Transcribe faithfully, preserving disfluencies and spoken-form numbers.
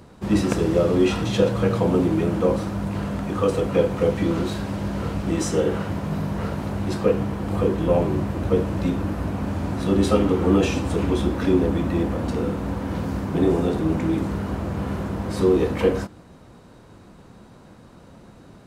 This is a yellowish discharge, quite common in male dogs because the prepuce is uh, is quite quite long, quite deep. So this one the owner should supposed to clean every day, but uh, many owners don't do it. So it attracts